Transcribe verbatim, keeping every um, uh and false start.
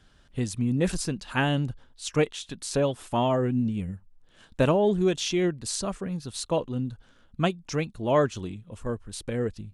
His munificent hand stretched itself far and near, that all who had shared the sufferings of Scotland might drink largely of her prosperity.